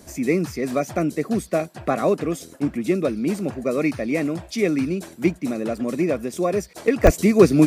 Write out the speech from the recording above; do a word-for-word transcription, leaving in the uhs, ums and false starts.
incidencia es bastante justa. Para otros, incluyendo al mismo jugador italiano, Chiellini, víctima de las mordidas de Suárez, el castigo es muy